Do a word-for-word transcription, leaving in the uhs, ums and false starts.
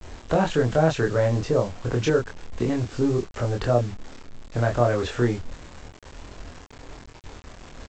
Faster and faster it ran until, with a jerk, the end flew from the tub, and I thought I was free.